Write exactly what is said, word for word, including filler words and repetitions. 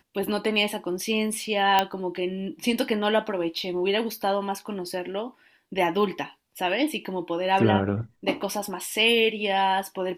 pues no tenía esa conciencia, como que n- siento que no lo aproveché, me hubiera gustado más conocerlo de adulta, ¿sabes? Y como poder hablar Claro, de cosas más serias, poder